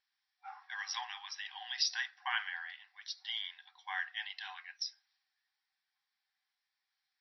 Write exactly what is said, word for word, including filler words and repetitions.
Arizona was the only state primary in which Dean acquired any delegates.